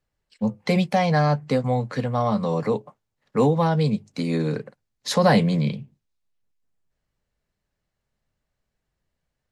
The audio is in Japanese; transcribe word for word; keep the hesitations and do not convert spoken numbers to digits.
乗ってみたいなって思う車は、あの、ロ、ローバーミニっていう初代ミニ。